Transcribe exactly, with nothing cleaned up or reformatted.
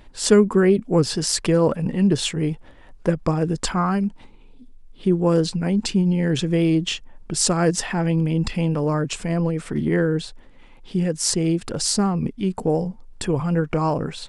So great was his skill in industry that by the time he was nineteen years of age, besides having maintained a large family for years, he had saved a sum equal to one hundred dollars.